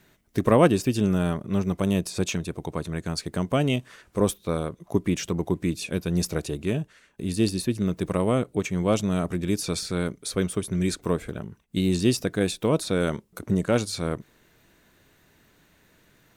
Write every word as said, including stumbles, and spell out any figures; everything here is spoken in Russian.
Ты права, действительно, нужно понять, зачем тебе покупать американские компании. Просто купить, чтобы купить, это не стратегия. И здесь действительно ты права, очень важно определиться с своим собственным риск-профилем. И здесь такая ситуация, как мне кажется,